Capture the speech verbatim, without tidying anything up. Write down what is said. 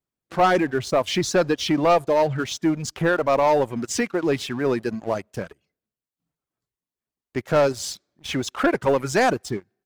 prided herself. She said that she loved all her students, cared about all of them, but secretly she really didn't like Teddy because she was critical of his attitude.